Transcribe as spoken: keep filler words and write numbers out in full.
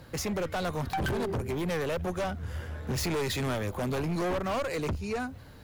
Siempre está en las constituciones porque viene de la época del siglo diecinueve, cuando el gobernador elegía